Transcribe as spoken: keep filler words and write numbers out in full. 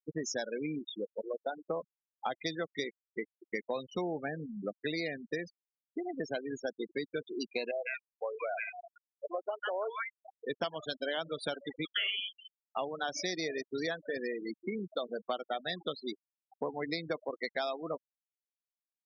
ese servicio. Por lo tanto, aquellos que, que, que consumen, los clientes, tienen que salir satisfechos y querer volver. Por lo tanto, hoy estamos entregando certificados a una serie de estudiantes de distintos departamentos y fue muy lindo porque cada uno